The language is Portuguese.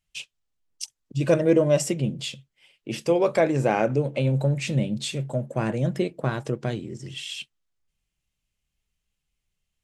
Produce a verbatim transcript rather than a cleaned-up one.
Dica número um é a seguinte. Estou localizado em um continente com quarenta e quatro países.